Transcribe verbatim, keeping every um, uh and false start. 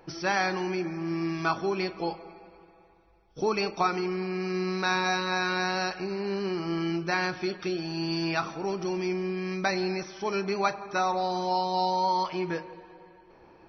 الإنسان مما خلق خلق من ماء دافق يخرج من بين الصلب والترائب